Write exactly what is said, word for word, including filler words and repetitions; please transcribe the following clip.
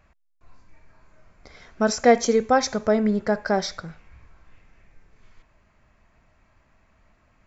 морская черепашка по имени какашка